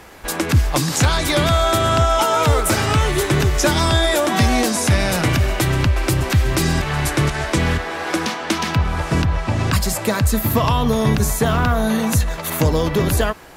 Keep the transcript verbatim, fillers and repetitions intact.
I'm tired, oh, tired, tired of being sad. I just got to follow the signs, follow those